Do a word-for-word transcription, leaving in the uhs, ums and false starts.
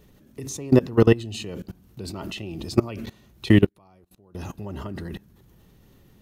it's saying that the relationship does not change. It's not like two to five, four to one hundred.